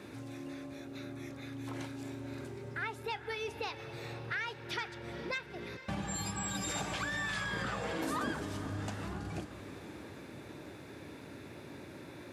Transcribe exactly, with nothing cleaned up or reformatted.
I step where you step. I touch nothing.